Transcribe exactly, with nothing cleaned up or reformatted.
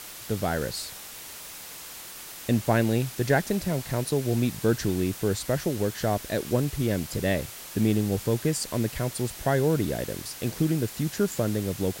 the virus. And finally, the Jackson Town Council will meet virtually for a special workshop at one p m today. The meeting will focus on the council's priority items, including the future funding of local